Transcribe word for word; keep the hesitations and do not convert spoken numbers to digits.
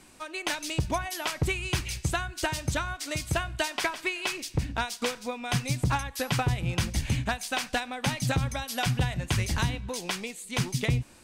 Money na me boil or tea, sometimes chocolate, sometimes coffee. A good woman is hard to find, and sometimes I write her a love line and say I boo miss you. Can't